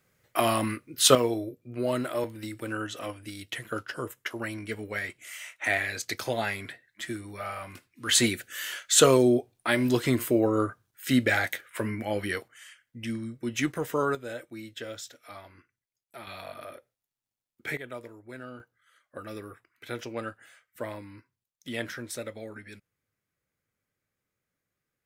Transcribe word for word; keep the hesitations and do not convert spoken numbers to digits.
Um, so one of the winners of the Tinker Turf Terrain giveaway has declined to um, receive. So I'm looking for feedback from all of you. Do would you prefer that we just um, uh, pick another winner or another potential winner from the entrants that have already been